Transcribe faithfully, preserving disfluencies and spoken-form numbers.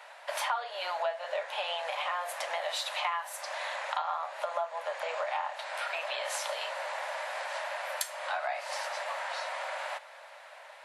tell you whether their pain has diminished past uh, the level that they were at previously. All right.